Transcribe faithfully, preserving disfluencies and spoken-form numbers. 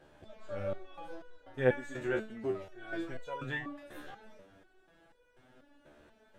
So, yeah, this is interesting, but uh, it's been challenging.